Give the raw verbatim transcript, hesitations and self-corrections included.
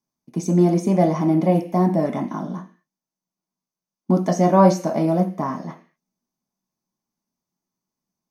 Tekisi mieli sivellä hänen reittään pöydän alla. Mutta se roisto ei ole täällä.